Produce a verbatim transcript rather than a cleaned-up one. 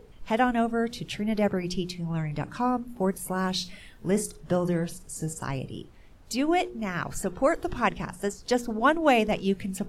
Head on over to trinidadbury teaching and learning dot com forward slash List Builders Society. Do it now. Support the podcast. That's just one way that you can support